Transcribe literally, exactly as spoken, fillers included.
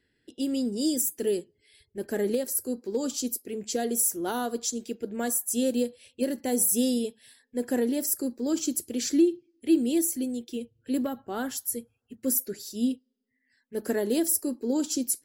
и министры. На Королевскую площадь примчались лавочники, подмастерья и ротозеи. На Королевскую площадь пришли ремесленники, хлебопашцы и пастухи. На Королевскую площадь